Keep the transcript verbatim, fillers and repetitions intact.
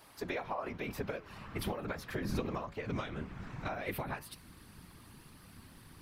to be a Harley beater, but it's one of the best cruisers on the market at the moment. Uh, if I had to